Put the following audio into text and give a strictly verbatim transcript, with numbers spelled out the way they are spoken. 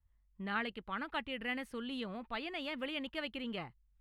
நாளைக்கு பணம் கட்டிடுறேன்னு சொல்லியும் பையனை ஏன் வெளிய நிக்க வைக்கிறீங்க?